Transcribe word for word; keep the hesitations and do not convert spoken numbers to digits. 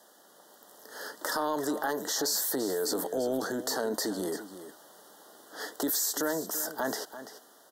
Calm the anxious fears of all who turn to you. Give strength and